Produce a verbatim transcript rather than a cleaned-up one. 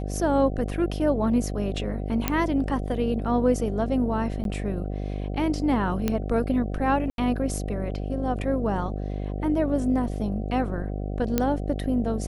So Petruchio won his wager, and had in Catherine always a loving wife and true, and now he had broken her proud and angry spirit, he loved her well, and there was nothing ever but love between those